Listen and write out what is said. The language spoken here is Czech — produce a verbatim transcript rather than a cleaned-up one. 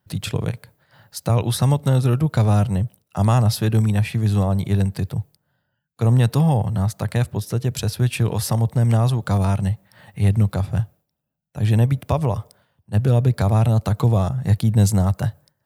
tý člověk. Stál u samotného zrodu kavárny a má na svědomí naši vizuální identitu. Kromě toho nás také v podstatě přesvědčil o samotném názvu kavárny, Jedno kafe. Takže nebýt Pavla, nebyla by kavárna taková, jaký dnes znáte.